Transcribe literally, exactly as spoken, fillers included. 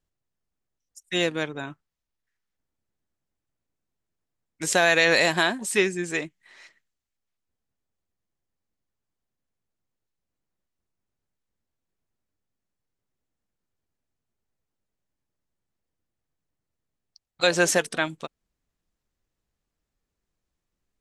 Sí, es verdad. De saber, eh, ajá, sí, sí, sí. Puedes hacer trampa.